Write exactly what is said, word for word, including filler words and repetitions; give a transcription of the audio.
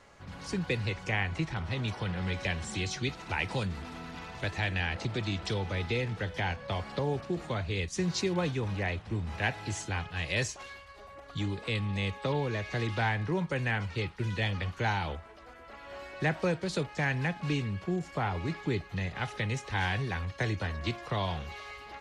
ซึ่งเป็นเหตุการณ์ที่ทำให้มีคนอเมริกันเสียชีวิตหลายคนประธานาธิบดีโจไบเดนประกาศตอบโต้ผู้ก่อเหตุซึ่งเชื่อว่าโยงใยกลุ่มรัฐอิสลาม ไอ เอส ยู เอ็น เนโตและตาลิบานร่วมประนามเหตุรุนแรงดังกล่าวและเปิดประสบการณ์นักบินผู้ฝ่าวิกฤตในอัฟกานิสถานหลังตาลิบันยึดครอง